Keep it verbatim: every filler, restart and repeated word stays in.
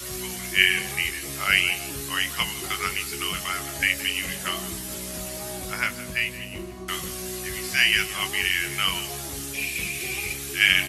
And he, I eat, or he come because I need to know if I have to pay for you to come. I have to pay for you to come. If you say yes, I'll be there. No. And